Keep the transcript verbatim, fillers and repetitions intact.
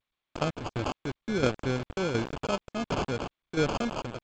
Consciousness, to a, to a, to a self-consciousness, to a functional